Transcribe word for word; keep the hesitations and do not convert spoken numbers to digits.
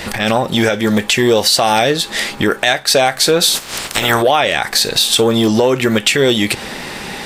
panel, you have your material size, your x-axis, and your y-axis. So when you load your material, you can